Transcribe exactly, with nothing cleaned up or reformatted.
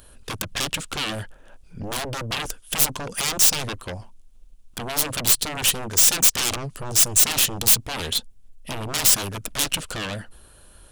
that the patch of color may be both physical and psychical, the reason for distinguishing the sense datum from the sensation disappears, and we may say that the patch of color